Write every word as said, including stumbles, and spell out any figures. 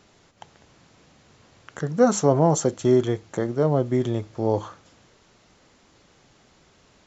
когда сломался телек когда мобильник плох